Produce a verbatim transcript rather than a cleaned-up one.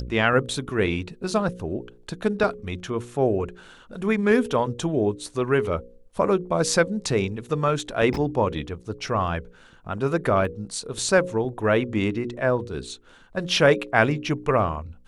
The Arabs agreed, as I thought, to conduct me to a ford, and we moved on towards the river, followed by seventeen of the most able-bodied of the tribe, under the guidance of several grey-bearded elders, and Sheikh Ali Jubran,